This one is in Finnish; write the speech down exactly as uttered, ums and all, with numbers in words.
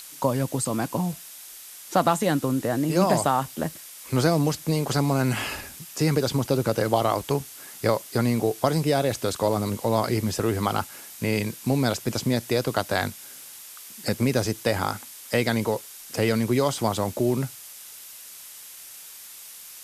kun on joku somekohu? Sä oot asiantuntija, niin Joo. mitä sä ajattelet? No se on musta niinku semmoinen, siihen pitäisi musta etukäteen varautua. Jo, jo niinku, varsinkin järjestöissä, kun ollaan, ollaan ihmisryhmänä, niin mun mielestä pitäisi miettiä etukäteen, että mitä sitten tehdään. Eikä niinku, se ei ole niinku jos, vaan se on kun.